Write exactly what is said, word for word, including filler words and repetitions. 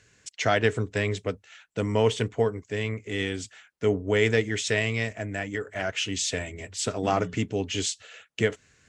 try different things, but the most important thing is the way that you're saying it and that you're actually saying it. So a lot of people just get